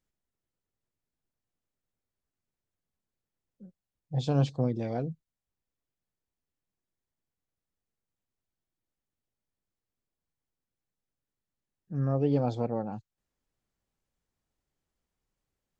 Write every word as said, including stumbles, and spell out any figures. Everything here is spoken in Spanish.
Eso no es como ilegal. No te llamas Bárbara.